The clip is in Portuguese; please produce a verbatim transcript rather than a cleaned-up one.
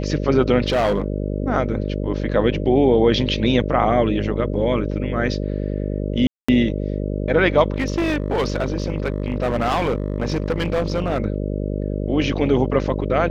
que você fazia durante a aula? Nada, tipo, eu ficava de boa, ou a gente nem ia pra aula, ia jogar bola e tudo mais. E, e era legal porque você, pô, às vezes você não, tá, não tava na aula, mas você também não tava fazendo nada. Hoje, quando eu vou pra faculdade,